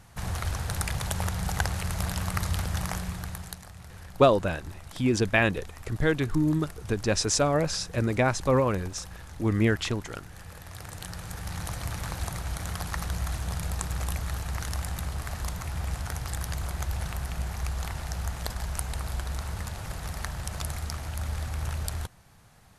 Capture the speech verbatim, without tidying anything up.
Well then, he is a bandit, compared to whom the De Cesaris and the Gasparones were mere children.